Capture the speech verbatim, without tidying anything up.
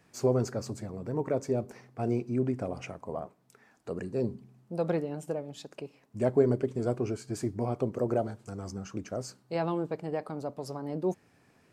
Slovenská sociálna demokracia, pani Judita Lašáková. Dobrý deň. Dobrý deň, zdravím všetkých. Ďakujeme pekne za to, že ste si v bohatom programe na nás našli čas. Ja veľmi pekne ďakujem za pozvanie.